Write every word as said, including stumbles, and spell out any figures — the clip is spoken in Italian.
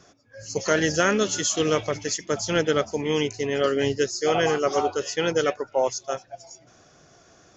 focalizzandoci sulla partecipazione della community nell'organizzazione e nella valutazione della proposta.